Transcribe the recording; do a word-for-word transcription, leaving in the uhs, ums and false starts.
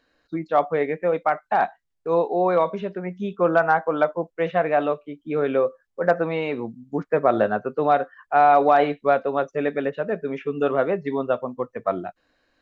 Switch off হয়ে গেছে ওই পার্টটা। তো ওই অফিসে তুমি কি করলা না করলা, খুব প্রেসার গেল কি কি হইলো ওটা তুমি বুঝতে পারলে না। তো তোমার ওয়াইফ বা তোমার ছেলে পেলের সাথে তুমি সুন্দরভাবে জীবনযাপন করতে পারলা।